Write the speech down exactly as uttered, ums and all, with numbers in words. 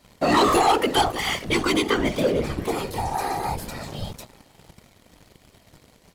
もくもくと横で食べている。